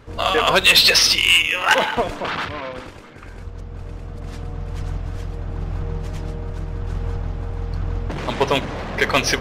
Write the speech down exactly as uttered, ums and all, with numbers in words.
No, hodně štěstí! A potom ke konci